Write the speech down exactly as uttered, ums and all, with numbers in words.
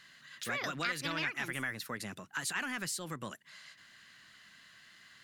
True. Right? What, what is going on? African Americans, for example. Uh, so I don't have a silver bullet.